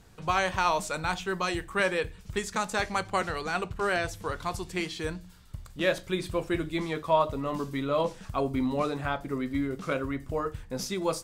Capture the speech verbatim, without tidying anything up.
buy a house and not sure about your credit, please contact my partner Orlando Perez for a consultation. Yes, please feel free to give me a call at the number below. I will be more than happy to review your credit report and see what's